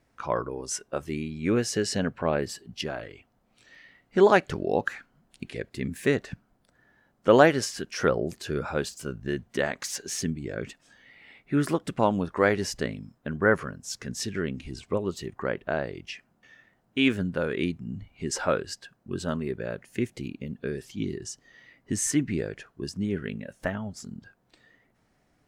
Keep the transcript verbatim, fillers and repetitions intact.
corridors of the U S S Enterprise J. He liked to walk. It kept him fit. The latest trill to host the Dax symbiote, he was looked upon with great esteem and reverence considering his relative great age. Even though Eden, his host, was only about fifty in Earth years, his symbiote was nearing a thousand.